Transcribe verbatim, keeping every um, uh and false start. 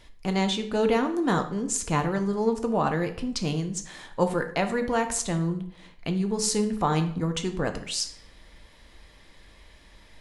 And as you go down the mountain, scatter a little of the water it contains over every black stone, and you will soon find your two brothers.